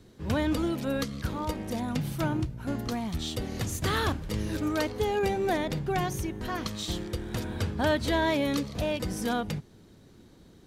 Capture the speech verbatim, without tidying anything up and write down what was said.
When Bluebird called down from her branch, "Stop! Right there in that grassy patch, a giant egg's up